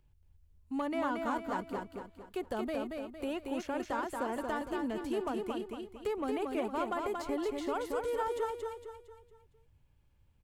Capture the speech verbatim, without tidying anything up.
મને આઘાત લાગ્યો કે તમે તે કુશળતા સરળતાથી નથી મળતી તે મને કહેવા માટે છેલ્લી ક્ષણ સુધી રાહ જોઈ.